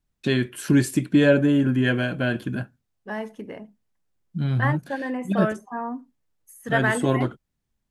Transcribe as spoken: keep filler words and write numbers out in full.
Şey, turistik bir yer değil diye be- belki de. Belki de. Hı Ben hı. sana ne Evet. sorsam? Sıra Hadi bende sor mi? bak.